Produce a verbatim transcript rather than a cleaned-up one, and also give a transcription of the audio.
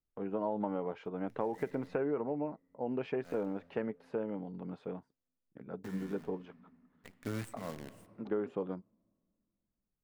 O yüzden almamaya başladım. Yani tavuk etini seviyorum ama onu da şey seviyorum. Kemikli sevmiyorum onu da mesela. İlla dümdüz et olacak. Göğüs mü alıyorsun? Göğüs alıyorum.